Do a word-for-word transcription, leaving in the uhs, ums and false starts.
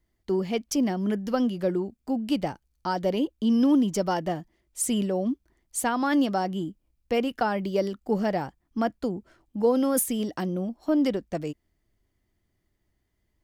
ಮತ್ತು ಹೆಚ್ಚಿನ ಮೃದ್ವಂಗಿಗಳು ಕುಗ್ಗಿದ (ಆದರೆ ಇನ್ನೂ ನಿಜವಾದ) ಸೀಲೋಮ್ ಸಾಮಾನ್ಯವಾಗಿ ಪೆರಿಕಾರ್ಡಿಯಲ್ ಕುಹರ ಮತ್ತು ಗೋನೋಸೀಲ್ ಅನ್ನು ಹೊಂದಿರುತ್ತವೆ.